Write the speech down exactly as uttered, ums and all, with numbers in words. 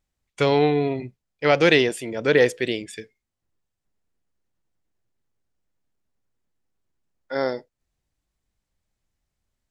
Então, eu adorei, assim, adorei a experiência. Ah,